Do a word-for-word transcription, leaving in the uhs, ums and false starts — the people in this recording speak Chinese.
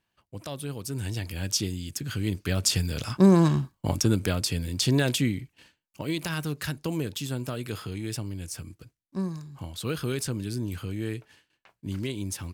我到最后我真的很想给他建议，这个合约你不要签了啦，嗯，哦，真的不要签了，你签下去，哦，因为大家都看都没有计算到一个合约上面的成本，嗯，哦，所谓合约成本就是你合约里面隐藏